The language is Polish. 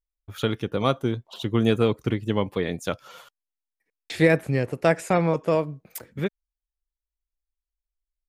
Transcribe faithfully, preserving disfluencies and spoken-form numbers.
wszelkie tematy, szczególnie te, o których nie mam pojęcia. Świetnie, to tak samo to... Wy...